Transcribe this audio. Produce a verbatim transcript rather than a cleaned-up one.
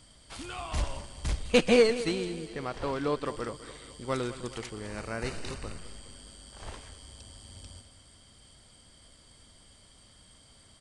¡No! Jeje, sí, te mató el otro, pero igual lo disfruto. Yo voy a agarrar esto para...